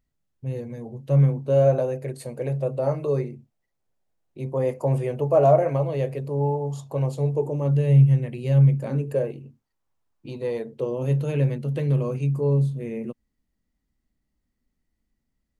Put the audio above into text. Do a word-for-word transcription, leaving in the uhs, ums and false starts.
Me, me gusta, me gusta la descripción que le estás dando y, y pues confío en tu palabra, hermano, ya que tú conoces un poco más de ingeniería mecánica y, y de todos estos elementos tecnológicos. eh,